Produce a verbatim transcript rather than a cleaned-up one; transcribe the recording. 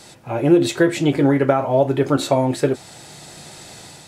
Uh, in the description you can read about all the different songs that have